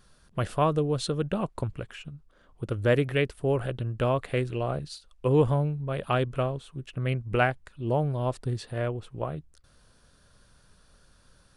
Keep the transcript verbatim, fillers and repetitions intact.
My father was of a dark complexion, with a very great forehead and dark hazel eyes, o'erhung by eyebrows which remained black long after his hair was white.